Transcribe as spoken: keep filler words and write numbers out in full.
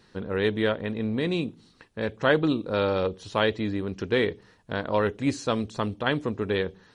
in Arabia and in many uh, tribal uh, societies even today, uh, or at least some, some time from today,